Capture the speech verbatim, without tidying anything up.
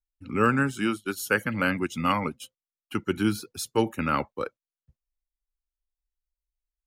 Learners use this second language knowledge to produce spoken output.